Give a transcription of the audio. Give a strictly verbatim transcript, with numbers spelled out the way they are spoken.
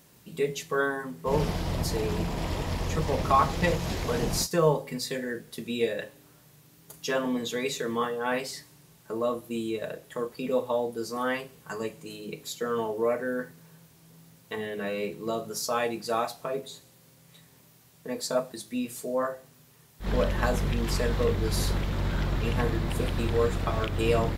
a ditch burn boat. It's a triple cockpit, but it's still considered to be a gentleman's racer in my eyes. I love the uh, torpedo hull design. I like the external rudder, and I love the side exhaust pipes. Next up is B four. What has been said about this eight hundred fifty horsepower Gale